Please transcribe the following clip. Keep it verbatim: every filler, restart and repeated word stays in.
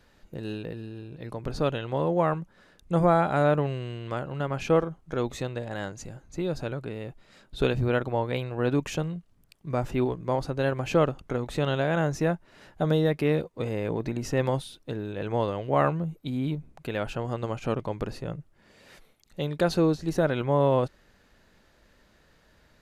el, el, el compresor en el modo warm, nos va a dar un, una mayor reducción de ganancia, ¿sí? O sea, lo que suele figurar como gain reduction, va a vamos a tener mayor reducción en la ganancia a medida que eh, utilicemos el, el modo en warm y que le vayamos dando mayor compresión. En el caso de utilizar el modo